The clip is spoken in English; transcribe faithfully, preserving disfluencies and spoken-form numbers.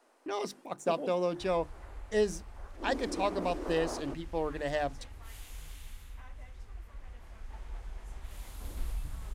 You know what's fucked up though, though, Joe, is I could talk about this and people are gonna have